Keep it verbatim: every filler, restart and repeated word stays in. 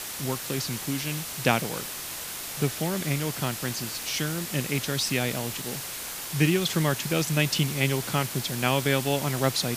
workplace inclusion dot org. The Forum Annual Conference is SHRM and H R C I eligible. Videos from our two thousand nineteen annual conference are now available on our website